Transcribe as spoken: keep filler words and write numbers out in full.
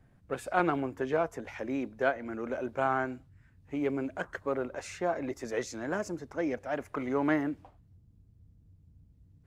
بس أنا منتجات الحليب دائما والألبان هي من أكبر الأشياء اللي تزعجنا، لازم تتغير. تعرف كل يومين